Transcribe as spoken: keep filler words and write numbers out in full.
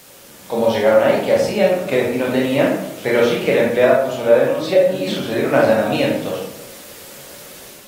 cómo llegaron ahí, qué hacían, qué destino tenían, pero sí que el empleado puso la denuncia y sucedieron allanamientos.